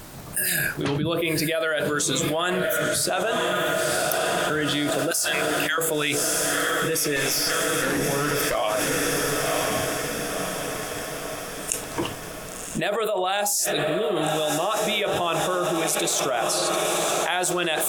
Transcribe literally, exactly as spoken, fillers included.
We will be looking together at verses one through seven. I encourage you to listen carefully. This is the Word of God. Nevertheless, the gloom will not be upon her who is distressed, as when at